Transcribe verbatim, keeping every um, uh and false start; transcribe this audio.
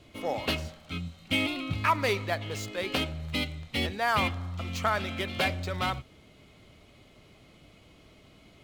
force. I made that mistake, and now I'm trying to get back to my